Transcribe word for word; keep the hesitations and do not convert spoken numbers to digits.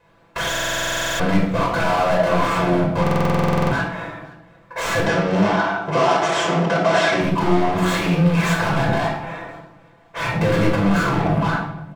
Vypakále elfů sedm vládcům trpaslíků v síních z kamene, devět mužům